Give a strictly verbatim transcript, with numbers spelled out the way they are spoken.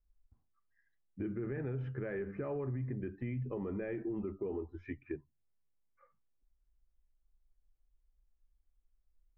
De bewenners krije fjouwer wiken de tiid om in nij ûnderkommen te sykjen.